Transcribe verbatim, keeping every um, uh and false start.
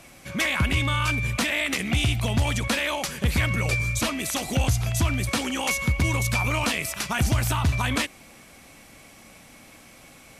Me animan, creen en mí como yo creo. Ejemplo, son mis ojos, son mis puños, puros cabrones. Hay fuerza, hay mente.